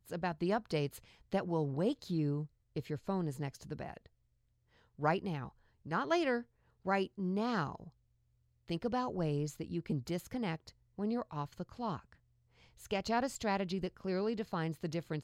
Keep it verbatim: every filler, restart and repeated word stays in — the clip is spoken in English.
about the updates that will wake you if your phone is next to the bed. Right now, not later, right now. Think about ways that you can disconnect when you're off the clock. Sketch out a strategy that clearly defines the difference